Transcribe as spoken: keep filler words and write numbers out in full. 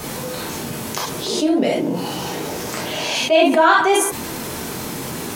human. They've got this